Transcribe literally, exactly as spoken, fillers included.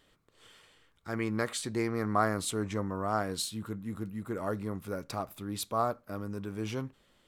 I mean, next to Damian Maya and Sergio Moraes, you could you could you could argue him for that top three spot um, in the division.